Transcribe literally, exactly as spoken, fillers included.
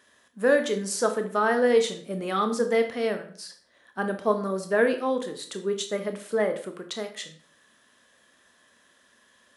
Virgins suffered violation in the arms of their parents and upon those very altars to which they had fled for protection.